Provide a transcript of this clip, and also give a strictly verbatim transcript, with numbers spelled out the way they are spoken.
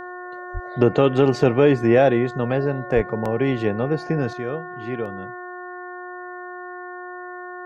De tots els serveis diaris només en té com a origen o destinació Girona.